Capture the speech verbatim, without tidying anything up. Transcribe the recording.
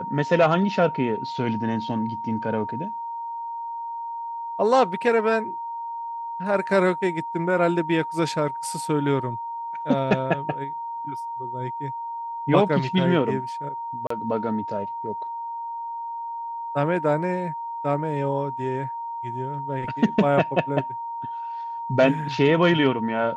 Mesela hangi şarkıyı söyledin en son gittiğin karaoke'de? Allah bir kere ben her karaoke gittiğimde herhalde bir Yakuza şarkısı söylüyorum. Ee, biliyorsundur belki. Yok, hiç Bakamitai diye bilmiyorum. bir şarkı. Bag Bagamitai yok. Dame Dane Dame Yo diye gidiyor. Belki bayağı popülerdi. Ben şeye bayılıyorum ya.